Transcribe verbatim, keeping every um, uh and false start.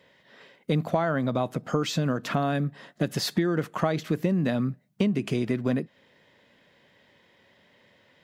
inquiring about the person or time that the Spirit of Christ within them indicated when it